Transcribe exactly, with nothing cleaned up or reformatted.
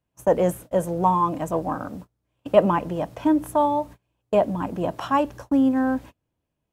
that is as long as a worm. It might be a pencil, it might be a pipe cleaner,